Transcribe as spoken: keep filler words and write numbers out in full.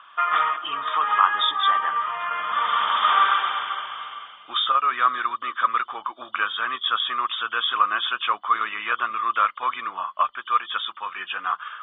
In pod dvadeset sedam. U staroj jami rudnika mrkog uglja Zenica sinoć se desila nesreća u kojoj je jedan rudar poginuo, a petorica su povrijeđena.